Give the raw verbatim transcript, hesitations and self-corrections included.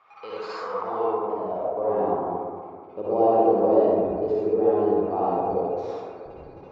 It's the blue and the brown. The black and the red is rebranded in five books.